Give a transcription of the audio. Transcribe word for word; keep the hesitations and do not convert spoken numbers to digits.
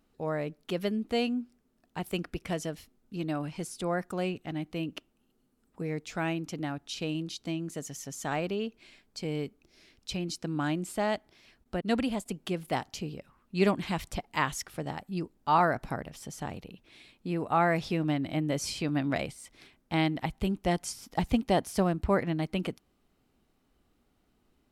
or a given thing. I think because of, you know, historically, and I think we're trying to now change things as a society to change the mindset, but nobody has to give that to you. You don't have to ask for that. You are a part of society. You are a human in this human race. And I think that's I think that's so important. And I think it's